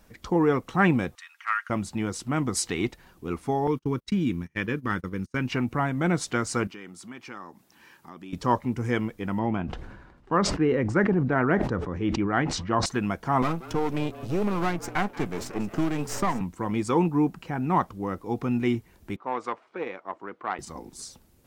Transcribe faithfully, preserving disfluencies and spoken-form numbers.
electoral climate in CARICOM's newest member state will fall to a team headed by the Vincentian Prime Minister Sir James Mitchell. I'll be talking to him in a moment. First, the Executive Director for Haiti Rights, Jocelyn McCullough, told me human rights activists, including some from his own group, cannot work openly because of fear of reprisals.